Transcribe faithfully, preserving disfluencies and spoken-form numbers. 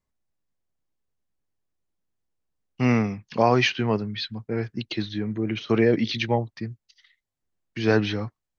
Hmm. Aa, hiç duymadım bir isim bak. Evet, ilk kez duyuyorum böyle bir soruya. İkinci Mahmut diyeyim. Güzel bir cevap.